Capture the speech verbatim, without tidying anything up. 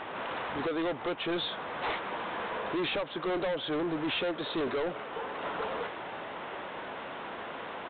We've got the old butchers. These shops are going down soon. They'd be ashamed to see them go.